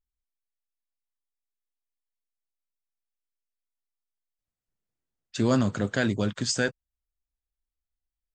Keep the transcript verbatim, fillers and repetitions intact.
Sí, bueno, creo que al igual que usted,